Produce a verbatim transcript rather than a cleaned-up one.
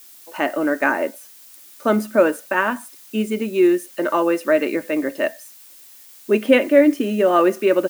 pet owner guides. Plums Pro is fast, easy to use, and always right at your fingertips. We can't guarantee you'll always be able to